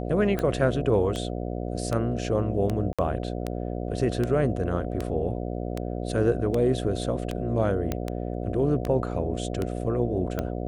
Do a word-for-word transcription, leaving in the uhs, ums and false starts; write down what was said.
And when he got out of doors, the sun shone warm and bright, but it had rained the night before, so that the waves were soft and miry, and all the bog holes stood full of water.